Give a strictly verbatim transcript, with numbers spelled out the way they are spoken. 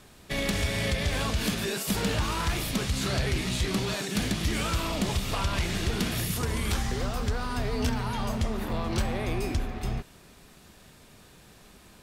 This life betrays you and you will find free. You're crying out for me.